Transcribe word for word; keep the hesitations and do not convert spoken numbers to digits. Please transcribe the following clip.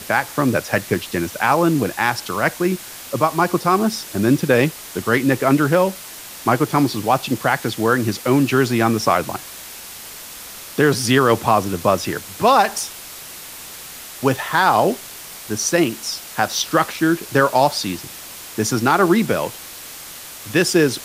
back from. That's head coach Dennis Allen when asked directly about Michael Thomas. And then today, the great Nick Underhill, Michael Thomas was watching practice wearing his own jersey on the sideline. There's zero positive buzz here. But with how the Saints have structured their offseason, this is not a rebuild. This is